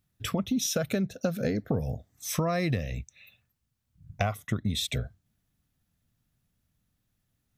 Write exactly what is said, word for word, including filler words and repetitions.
twenty-second of April, Friday, after Easter.